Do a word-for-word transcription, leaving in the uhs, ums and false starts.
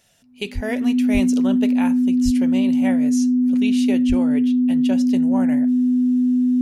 He currently trains Olympic athletes Tremaine Harris, Felicia George, and Justin Warner.